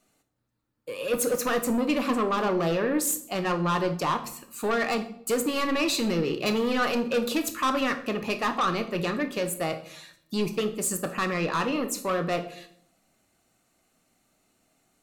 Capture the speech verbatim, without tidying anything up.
it's it's it's a movie that has a lot of layers and a lot of depth for a Disney animation movie. I mean, you know, and, and kids probably aren't going to pick up on it, the younger kids that you think this is the primary audience for, but